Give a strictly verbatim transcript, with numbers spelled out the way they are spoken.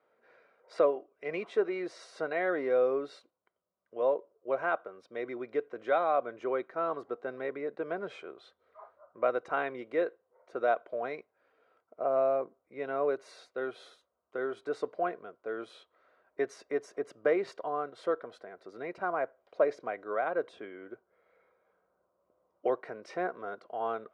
So in each of these scenarios, well, what happens? Maybe we get the job and joy comes, but then maybe it diminishes. By the time you get to that point, uh, you know, it's there's there's disappointment. There's it's it's it's based on circumstances. And anytime I place my gratitude or contentment on